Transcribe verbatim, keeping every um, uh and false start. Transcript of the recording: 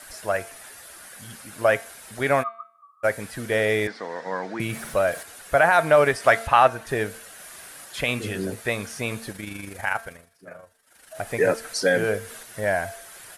It's like, like we don't like in two days or, or a week, but but I have noticed like positive changes mm-hmm. and things seem to be happening. So I think yep, that's same. good. Yeah.